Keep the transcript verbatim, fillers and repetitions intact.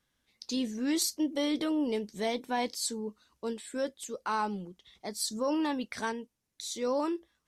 Die Wüstenbildung nimmt weltweit zu und führt zu Armut, erzwungener Migration